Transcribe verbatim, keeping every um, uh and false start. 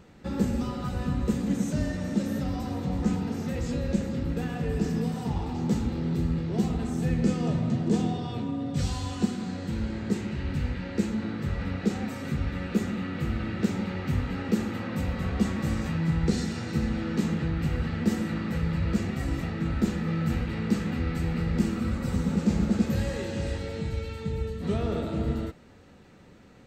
Burn.